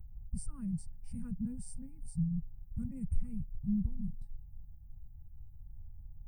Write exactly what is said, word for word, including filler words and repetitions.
Besides, she had no sleeves on, only a cape and bonnet.